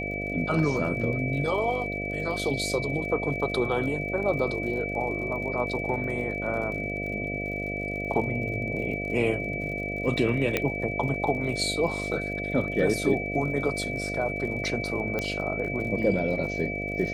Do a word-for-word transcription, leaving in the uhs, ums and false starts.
in Allora, passato? no, però sono stato molto a contatto con la clientela dato che ho lavorato come, ehm, come, ehm, oddio, non mi viene, ok, come commesso Ok, presso sì. un negozio di scarpe in un centro commerciale, Ok, beh, quindi allora sì. Sì,